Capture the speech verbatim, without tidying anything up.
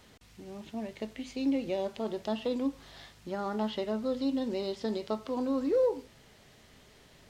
J'entends la capucine, il y a tant de pain chez nous. Il y en a chez la voisine, mais ce n'est pas pour nous. You